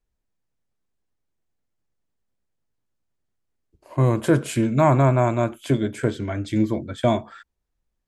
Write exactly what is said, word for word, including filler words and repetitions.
嗯，这其那那那那这个确实蛮惊悚的。像